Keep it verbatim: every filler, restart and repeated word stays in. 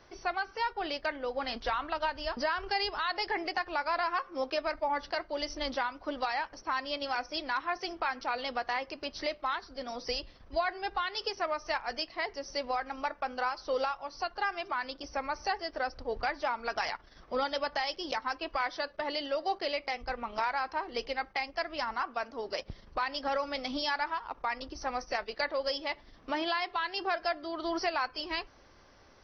इस समस्या को लेकर लोगों ने जाम लगा दिया। जाम करीब आधे घंटे तक लगा रहा। मौके पर पहुंचकर पुलिस ने जाम खुलवाया। स्थानीय निवासी नाहर सिंह पांचाल ने बताया कि पिछले पांच दिनों से वार्ड में पानी की समस्या अधिक है, जिससे वार्ड नंबर पंद्रह, सोलह और सत्रह में पानी की समस्या से त्रस्त होकर जाम लगाया। उन्होंने बताया कि यहाँ के पार्षद पहले लोगों के लिए टैंकर मंगा रहा था, लेकिन अब टैंकर भी आना बंद हो गए। पानी घरों में नहीं आ रहा। अब पानी की समस्या विकट हो गई है। महिलाएं पानी भरकर दूर दूर से लाती हैं।